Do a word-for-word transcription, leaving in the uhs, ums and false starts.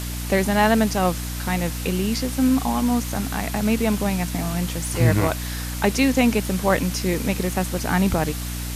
there's an element of kind of elitism almost, and I, I maybe I'm going against my own interests here, mm-hmm. but I do think it's important to make it accessible to anybody.